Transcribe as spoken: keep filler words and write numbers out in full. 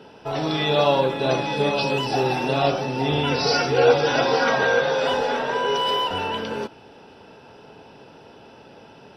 گویا در فکر زینب نیستی.